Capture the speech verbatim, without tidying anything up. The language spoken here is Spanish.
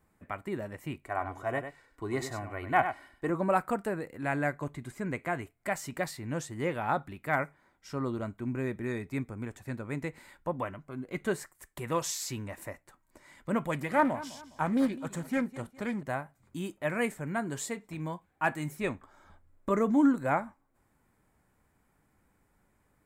partida, es decir, que las mujeres pudiesen reinar. Pero como las Cortes de, la, la Constitución de Cádiz casi casi no se llega a aplicar, solo durante un breve periodo de tiempo en mil ochocientos veinte, pues bueno, pues esto es, quedó sin efecto. Bueno, pues llegamos a mil ochocientos treinta y el rey Fernando séptimo, atención, promulga